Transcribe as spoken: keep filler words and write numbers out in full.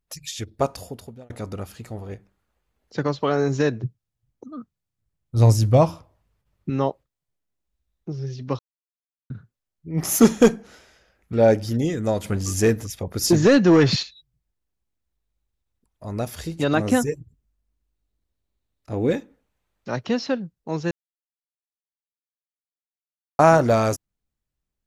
Tu sais que j'ai pas trop trop bien la carte de l'Afrique en vrai. Ça commence par un Z. Zanzibar? Non. Zibar. La Guinée? Non, tu m'as dit Z, c'est pas possible. Z, wesh. En Il Afrique, y en a un qu'un. Z. Ah ouais? Il y en a qu'un seul en Z. Ah, la